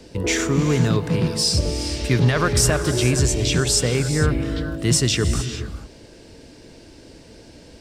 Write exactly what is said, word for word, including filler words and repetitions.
and truly know peace. If you've never accepted Jesus as your Savior, this is your